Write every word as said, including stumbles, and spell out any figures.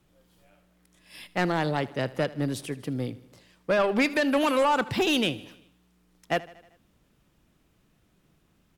And I like that. That ministered to me. Well, we've been doing a lot of painting at